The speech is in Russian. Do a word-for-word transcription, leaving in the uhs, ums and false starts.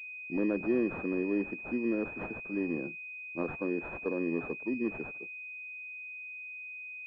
Мы надеемся на его эффективное осуществление на основе всестороннего сотрудничества